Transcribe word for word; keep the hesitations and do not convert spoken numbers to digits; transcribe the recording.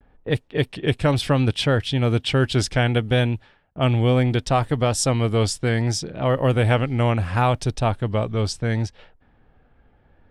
it, it, it comes from the church. You know, the church has kind of been unwilling to talk about some of those things, or, or they haven't known how to talk about those things.